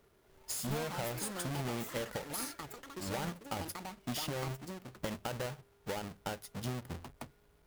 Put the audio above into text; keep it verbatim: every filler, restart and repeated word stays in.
Seoul has two main airports, one at Incheon and other one at Gimpo.